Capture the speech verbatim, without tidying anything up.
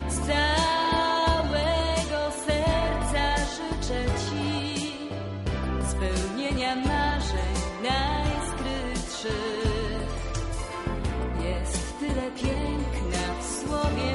Z całego serca życzę Ci spełnienia marzeń najskrytszych. Jest tyle piękna w słowie